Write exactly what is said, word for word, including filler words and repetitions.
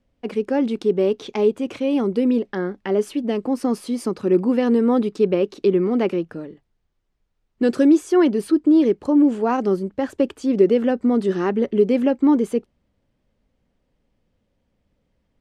agricole du Québec a été créé en deux mille un à la suite d'un consensus entre le gouvernement du Québec et le monde agricole. Notre mission est de soutenir et promouvoir dans une perspective de développement durable le développement des secteurs